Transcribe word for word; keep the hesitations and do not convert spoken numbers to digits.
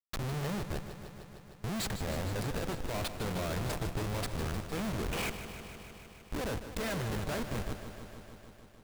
from the moment. Least of all has it ever crossed their minds that they must learn English. What a damning indictment